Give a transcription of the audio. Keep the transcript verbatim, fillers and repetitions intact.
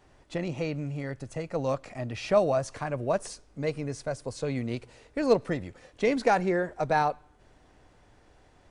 Jenny Hayden here to take a look and to show us kind of what's making this festival so unique. Here's a little preview. James got here about